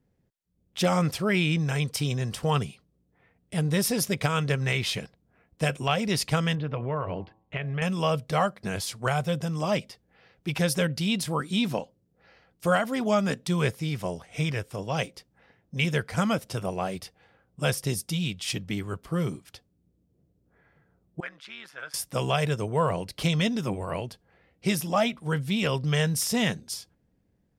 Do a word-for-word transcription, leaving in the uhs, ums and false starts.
John three, nineteen and twenty. And this is the condemnation, that light is come into the world, and men love darkness rather than light, because their deeds were evil. For every one that doeth evil hateth the light, neither cometh to the light, lest his deeds should be reproved. When Jesus, the light of the world, came into the world, his light revealed men's sins.